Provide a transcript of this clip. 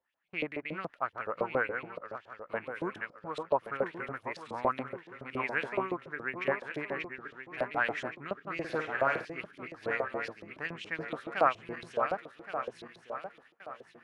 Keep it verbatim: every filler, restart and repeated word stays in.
He did not utter a word. When food was offered him this morning, he resolutely rejected it, and I should not be surprised if it were his intention to starve himself.